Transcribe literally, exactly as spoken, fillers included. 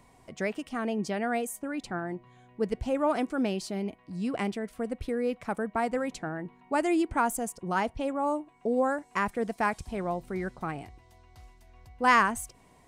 Drake Accounting generates the return with the payroll information you entered for the period covered by the return, whether you processed live payroll or after-the-fact payroll for your client. Last,